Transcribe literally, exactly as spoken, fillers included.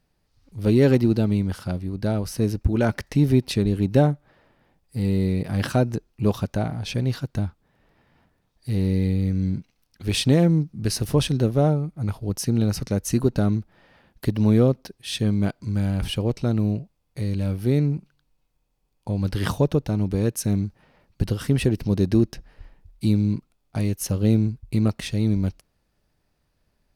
וירד יהודה מעם אחיו. יהודה עושה איזו פעולה אקטיבית של ירידה, האחד לא חטא, השני חטא. ושניהם, בסופו של דבר, אנחנו רוצים לנסות להציג אותם כדמויות שמאפשרות לנו להבין, או מדריכות אותנו בעצם, בדרכים של התמודדות עם היצרים, עם הקשיים, עם